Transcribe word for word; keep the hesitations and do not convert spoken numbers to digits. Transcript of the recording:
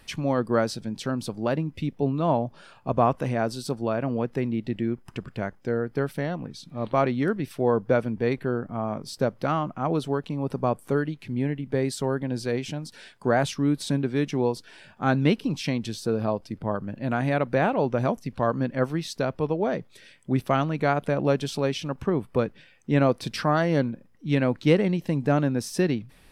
much more aggressive in terms of letting people know about the hazards of lead and what they need to do to protect their, their families. Uh, about a year before Bevan Baker uh, stepped down, I was working with about thirty community-based organizations, grassroots individuals, on making changes to the health department. And I had to battle the health department every step of the way. We finally got that legislation approved. But, you know, to try and, you know, get anything done in the city,